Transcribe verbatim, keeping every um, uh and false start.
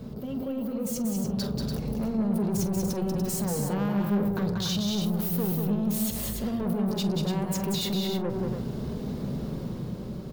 Bem com o envelhecimento. É um envelhecimento saudável, ativo, feliz, promovendo atividades que estimulam